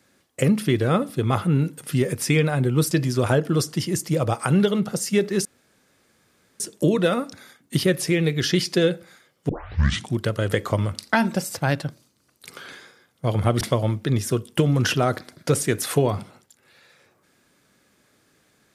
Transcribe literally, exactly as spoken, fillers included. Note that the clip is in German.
Entweder wir machen, wir erzählen eine Liste, die so halblustig ist, die aber anderen passiert ist. Oder ich erzähle eine Geschichte, wo ich gut dabei wegkomme. Ah, das Zweite. Warum habe ich, warum bin ich so dumm und schlage das jetzt vor?